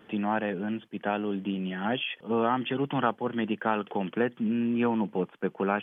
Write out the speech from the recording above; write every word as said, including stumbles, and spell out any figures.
continuare în spitalul din Iași. Am cerut un raport medical complet, eu nu pot specula